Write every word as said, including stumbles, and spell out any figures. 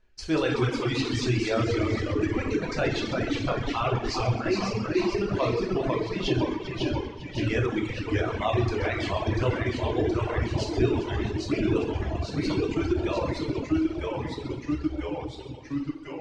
Phil Edwards, Vision C E O, the quick invitation page for part of this amazing meeting of global vision. Together we can put our love into action, and help people build and build, build, the truth of God, the truth of God, the truth of God, the truth of God.